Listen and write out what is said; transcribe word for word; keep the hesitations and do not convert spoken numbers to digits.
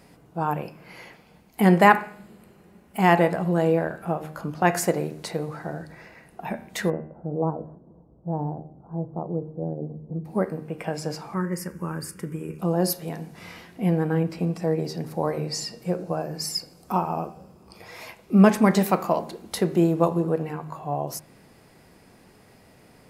body. And that added a layer of complexity to her, her to her life that I thought was very important, because as hard as it was to be a lesbian in the nineteen thirties and forties, it was uh, much more difficult to be what we would now call